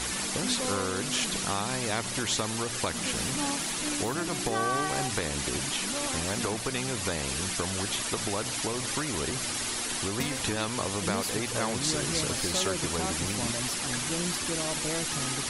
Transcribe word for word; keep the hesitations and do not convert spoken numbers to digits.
Thus urged, I, after some reflection, ordered a bowl and bandage, and opening a vein from which the blood flowed freely, relieved him of about eight ounces of his circulating need.